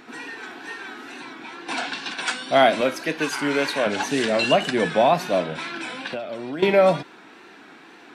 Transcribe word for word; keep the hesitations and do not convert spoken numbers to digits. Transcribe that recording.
Alright, let's get this through this one and see. I would like to do a boss level. The arena